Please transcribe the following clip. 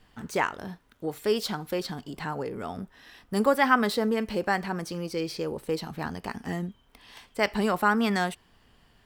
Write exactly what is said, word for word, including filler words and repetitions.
嫁了，我非常非常以他为荣，能够在他们身边陪伴他们经历这些，我非常非常的感恩。在朋友方面呢，